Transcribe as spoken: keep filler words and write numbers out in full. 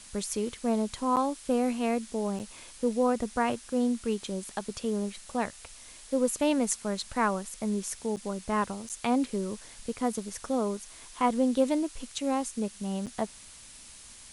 pursuit ran a tall, fair-haired boy who wore the bright green breeches of a tailor's clerk, who was famous for his prowess in these schoolboy battles, and who, because of his clothes, had been given the picturesque nickname of